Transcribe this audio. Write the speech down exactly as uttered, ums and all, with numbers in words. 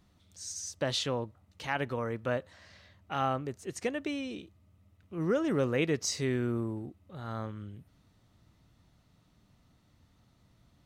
special category, but um, it's it's going to be really related to um,